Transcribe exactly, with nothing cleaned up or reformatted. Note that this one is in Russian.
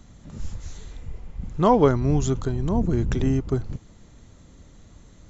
новая музыка и новые клипы